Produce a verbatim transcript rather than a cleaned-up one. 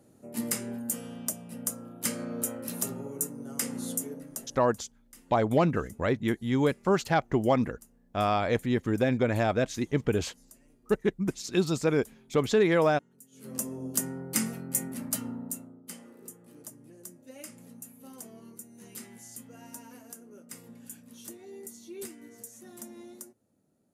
Starts by wondering, right? You you at first have to wonder uh, if, if you're then going to have, that's the impetus. This is the set of, so I'm sitting here last.